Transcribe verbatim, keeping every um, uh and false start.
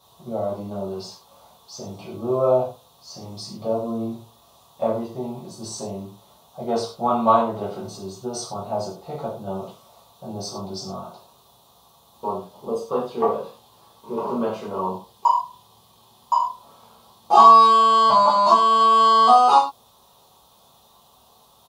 We already know this. Same Trulua, same C doubling, everything is the same. I guess one minor difference is this one has a pickup note and this one does not. Well, let's play through it with the metronome.